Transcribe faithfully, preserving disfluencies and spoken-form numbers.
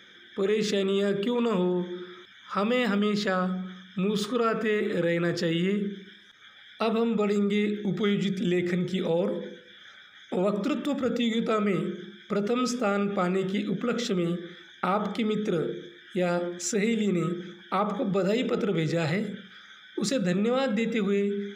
परेशानियाँ क्यों न हो, हमें हमेशा मुस्कुराते रहना चाहिए। अब हम बढ़ेंगे उपयोजित लेखन की ओर। वक्तृत्व प्रतियोगिता में प्रथम स्थान पाने के उपलक्ष्य में आपके मित्र या सहेली ने आपको बधाई पत्र भेजा है। उसे धन्यवाद देते हुए